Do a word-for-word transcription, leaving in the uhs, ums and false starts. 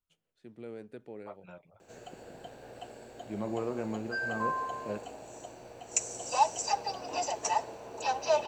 simplemente por ego. Yo me acuerdo que me una vez...